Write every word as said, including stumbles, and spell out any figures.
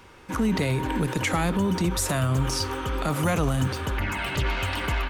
Date with the tribal deep sounds of Redolent.